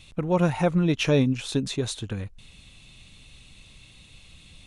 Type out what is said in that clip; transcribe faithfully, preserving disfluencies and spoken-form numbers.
But what a heavenly change since yesterday!